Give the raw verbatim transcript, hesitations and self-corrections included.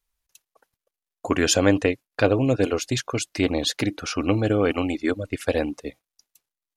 Curiosamente, cada uno de los discos tiene escrito su número en un idioma diferente.